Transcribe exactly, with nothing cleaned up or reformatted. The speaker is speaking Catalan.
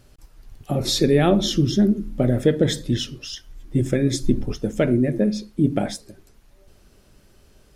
Els cereals s'usen per a fer pastissos, diferents tipus de farinetes i pasta.